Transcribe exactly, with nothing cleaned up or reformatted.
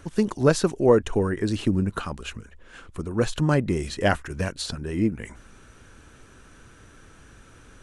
will think less of oratory as a human accomplishment for the rest of my days after that Sunday evening.